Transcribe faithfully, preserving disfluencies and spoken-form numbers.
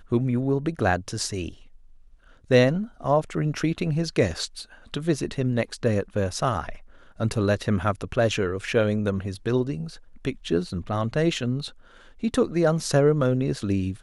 whom you will be glad to see. Then, after entreating his guests to visit him next day at Versailles, and to let him have the pleasure of showing them his buildings, pictures, and plantations, he took the unceremonious leave